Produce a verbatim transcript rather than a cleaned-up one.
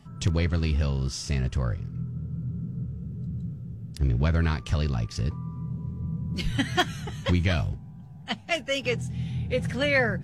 to Waverly Hills Sanatorium. I mean, whether or not Kelly likes it, we go. I think it's it's clear